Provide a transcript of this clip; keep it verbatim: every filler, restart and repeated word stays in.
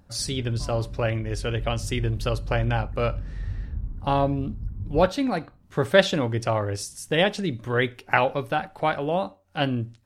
see themselves playing this or they can't see themselves playing that. But um, watching like professional guitarists, they actually break out of that quite a lot and